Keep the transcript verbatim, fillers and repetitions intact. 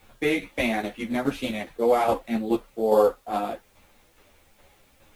big fan. If you've never seen it, go out and look for uh,